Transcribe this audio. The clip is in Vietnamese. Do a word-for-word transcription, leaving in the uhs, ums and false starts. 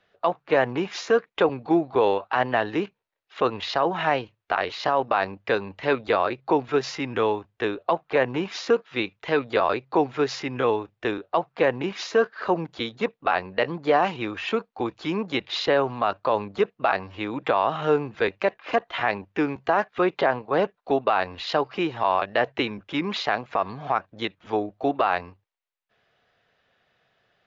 Organic Search trong Google Analytics. Phần sáu hai. Tại sao bạn cần theo dõi Conversino từ Organic Search? Việc theo dõi Conversino từ Organic Search không chỉ giúp bạn đánh giá hiệu suất của chiến dịch S E O mà còn giúp bạn hiểu rõ hơn về cách khách hàng tương tác với trang web của bạn sau khi họ đã tìm kiếm sản phẩm hoặc dịch vụ của bạn.